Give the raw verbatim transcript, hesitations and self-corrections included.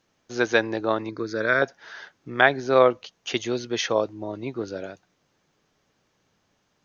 ز زندگانی گذرد، مگذار که جز به شادمانی گذرد.